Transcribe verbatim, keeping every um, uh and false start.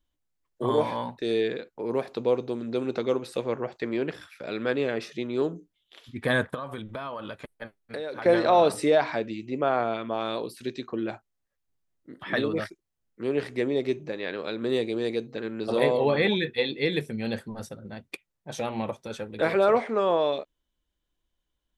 آه، ورُحت آه. ورُحت برضه من ضمن تجارب السفر، رُحت ميونخ في ألمانيا عشرين يوم. دي كانت travel بقى والّا كانت هي كان آه حاجة سياحة دي، دي مع مع أسرتي كلّها. م حلو ميونخ ده. ميونخ جميلة جدًا يعني، وألمانيا جميلة جدًا، طب إيه هو إيه النظام ال ال إيه اللي في ميونخ مثلًا هناك؟ عشان أنا ما رُحتهاش قبل كده إحنا بصراحة. رُحنا